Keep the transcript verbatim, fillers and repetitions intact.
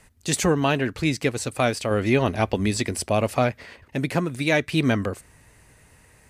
Just a reminder to please give us a five-star review on Apple Music and Spotify and become a V I P member.